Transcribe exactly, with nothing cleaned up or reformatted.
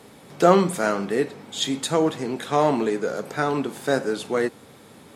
Dumbfounded, she told him calmly that a pound of feathers weighed